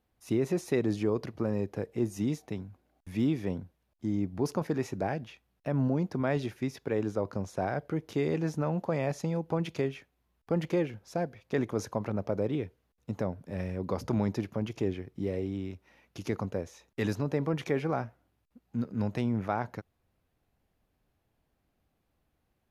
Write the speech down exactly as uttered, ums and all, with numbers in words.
Se esses seres de outro planeta existem, vivem e buscam felicidade, é muito mais difícil para eles alcançar porque eles não conhecem o pão de queijo. Pão de queijo, sabe? Aquele que você compra na padaria? Então, é, eu gosto muito de pão de queijo. E aí, o que que acontece? Eles não têm pão de queijo lá. N- não tem vaca.